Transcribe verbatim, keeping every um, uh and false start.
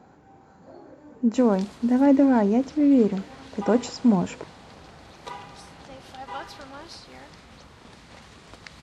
Джой, давай давай, я тебе верю, ты точно сможешь.